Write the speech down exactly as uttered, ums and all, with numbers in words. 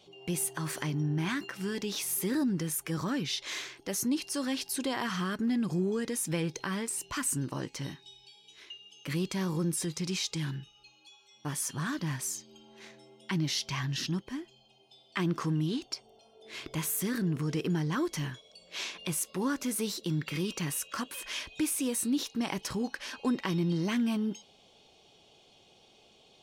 bis auf ein merkwürdig sirrendes Geräusch, das nicht so recht zu der erhabenen Ruhe des Weltalls passen wollte. Greta runzelte die Stirn. Was war das? Eine Sternschnuppe? Ein Komet? Das Sirren wurde immer lauter. Es bohrte sich in Gretas Kopf, bis sie es nicht mehr ertrug und einen langen